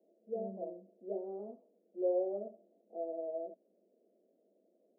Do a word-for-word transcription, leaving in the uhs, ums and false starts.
Yah, Yah, Lord, uh,